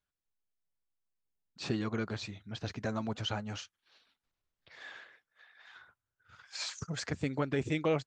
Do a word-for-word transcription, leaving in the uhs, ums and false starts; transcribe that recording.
Sí, yo creo que sí. Me estás quitando muchos años. Es que cincuenta y cinco los,